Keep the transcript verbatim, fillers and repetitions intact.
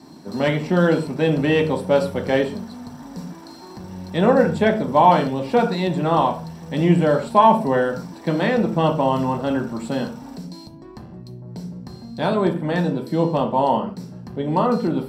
Just making sure it's within vehicle specifications. In order to check the volume, we'll shut the engine off and use our software to command the pump on one hundred percent. Now that we've commanded the fuel pump on, we can monitor the